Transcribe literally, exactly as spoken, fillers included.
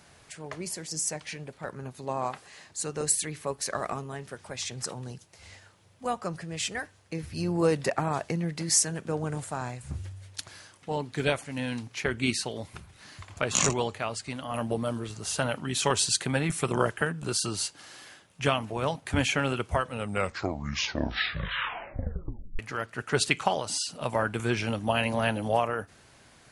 Natural Resources Section, Department of Law. So those three folks are online for questions only. Welcome, Commissioner. If you would uh, introduce Senate Bill one oh five. Well, good afternoon, Chair Giesel, Vice Chair Wielechowski, and honorable members of the Senate Resources Committee. For the record, this is John Boyle, Commissioner of the Department of Natural Resources. Director Christy Collis of our Division of Mining, Land, and Water.